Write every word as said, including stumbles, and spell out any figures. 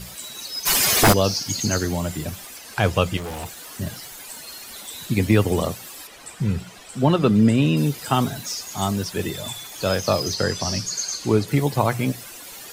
I love each and every one of you. I love you all. Yes. You can feel the love. Hmm. One of the main comments on this video that I thought was very funny was people talking